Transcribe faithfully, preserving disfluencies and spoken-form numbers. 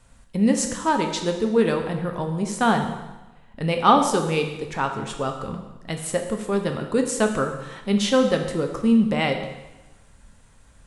In this cottage lived a widow and her only son, and they also made the travelers welcome, and set before them a good supper, and showed them to a clean bed.